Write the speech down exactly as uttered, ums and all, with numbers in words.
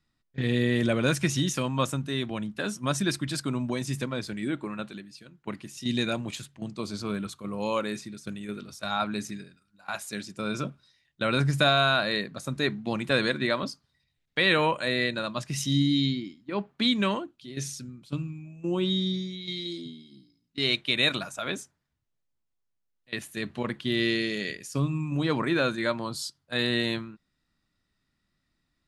Eh, la verdad es que sí, son bastante bonitas, más si lo escuchas con un buen sistema de sonido y con una televisión, porque sí le da muchos puntos eso de los colores y los sonidos de los sables y de los blasters y todo eso. La verdad es que está eh, bastante bonita de ver, digamos, pero eh, nada más que sí, yo opino que es, son muy de quererlas, ¿sabes? Este, porque son muy aburridas, digamos. Em,